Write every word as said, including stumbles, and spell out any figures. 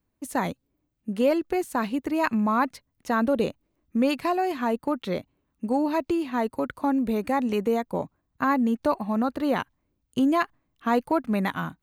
ᱵᱟᱨᱜᱮᱥᱟᱭ ᱜᱮᱞᱯᱮ ᱥᱟᱹᱦᱤᱛ ᱨᱮᱭᱟᱜ ᱢᱟᱨᱪ ᱪᱟᱸᱫᱳ ᱨᱮ ᱢᱮᱜᱷᱟᱞᱚᱭ ᱦᱟᱭᱠᱳᱨᱴ ᱨᱮ ᱜᱳᱣᱦᱟᱴᱤ ᱦᱟᱭᱠᱳᱨᱴ ᱠᱷᱚᱱ ᱵᱷᱮᱜᱟᱨ ᱞᱮᱫᱮᱭᱟᱠᱚ ᱟᱨ ᱱᱤᱛᱚᱜ ᱦᱚᱱᱚᱛ ᱨᱮᱭᱟᱜ ᱤᱧᱟᱜ ᱦᱟᱭᱠᱳᱨᱴ ᱢᱮᱱᱟᱜᱼᱟ ᱾